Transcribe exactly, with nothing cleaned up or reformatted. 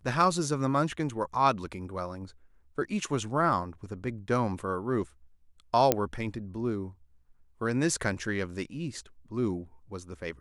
The houses of the Munchkins were odd-looking dwellings, for each was round with a big dome for a roof. All were painted blue, for in this country of the East, blue was the favorite